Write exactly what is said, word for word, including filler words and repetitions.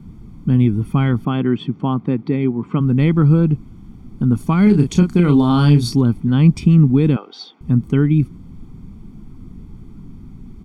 Many of the firefighters who fought that day were from the neighborhood, and the fire that took their lives left nineteen widows and thirty